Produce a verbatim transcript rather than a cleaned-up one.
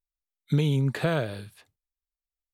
Mean curve.